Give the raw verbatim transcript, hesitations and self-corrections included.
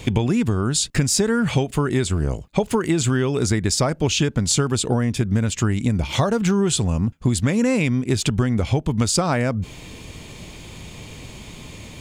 Believers, consider Hope for Israel. Hope for Israel is a discipleship and service-oriented ministry in the heart of Jerusalem, whose main aim is to bring the hope of Messiah